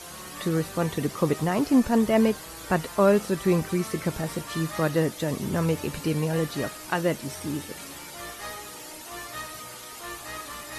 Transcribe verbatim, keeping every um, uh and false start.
to respond to the COVID nineteen pandemic, but also to increase the capacity for the genomic epidemiology of other diseases.